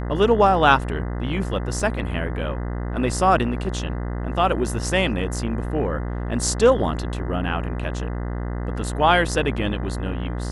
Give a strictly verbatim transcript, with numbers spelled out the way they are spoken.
A little while after, the youth let the second hare go, and they saw it in the kitchen, and thought it was the same they had seen before, and still wanted to run out and catch it. But the squire said again it was no use.